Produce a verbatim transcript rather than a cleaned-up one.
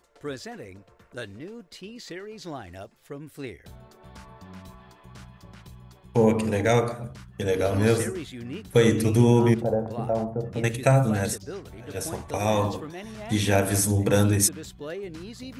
Presenting the new T-Series lineup from Fleer. Pô, que legal, cara. Que legal mesmo. Foi tudo, me parece que tá um pouco conectado, né? Já São Paulo, e já vislumbrando esse